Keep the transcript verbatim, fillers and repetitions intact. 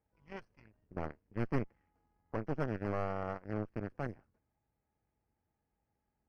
Vale, Justin, ¿cuántos años lleva, lleva usted en España?